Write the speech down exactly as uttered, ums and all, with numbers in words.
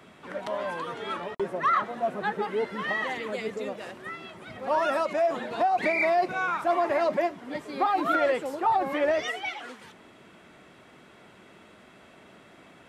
Oh, help him! Help him, Ed! Someone help him! Run, Felix! Go on, Felix!